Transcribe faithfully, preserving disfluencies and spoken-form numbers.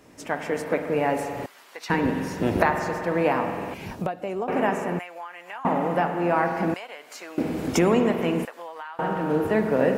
structure as quickly as the Chinese. Mm-hmm. That's just a reality. But they look at us and they want to know that we are committed to doing the things that will allow them to move their goods